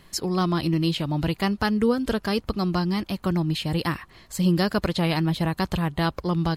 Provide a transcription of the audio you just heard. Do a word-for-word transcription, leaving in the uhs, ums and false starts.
Ulama Indonesia memberikan panduan terkait pengembangan ekonomi syariah, sehingga kepercayaan masyarakat terhadap lembaga